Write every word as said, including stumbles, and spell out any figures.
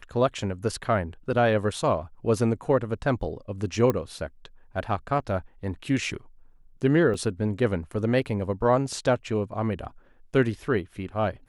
collection of this kind that I ever saw was in the court of a temple of the Jodo sect at Hakata in Kyushu. The mirrors had been given for the making of a bronze statue of Amida, thirty-three feet high.